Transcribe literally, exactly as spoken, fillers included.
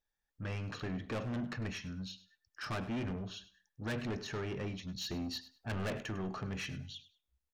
may include government commissions, tribunals, regulatory agencies, and electoral commissions.